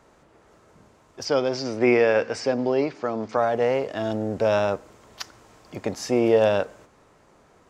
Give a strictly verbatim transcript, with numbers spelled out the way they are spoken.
So this is the uh, assembly from Friday, and uh, you can see uh,